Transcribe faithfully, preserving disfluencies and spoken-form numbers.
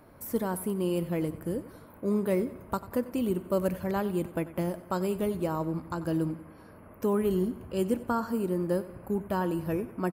ராசி நேயர்களுக்கு உங்கள் பக்கத்தில் இருப்பவர்களால் ஏற்பட்ட பகைகள் யாவும் அகலும். தொழில் எதிர்ப்பாக இருந்த கூட்டாளிகள்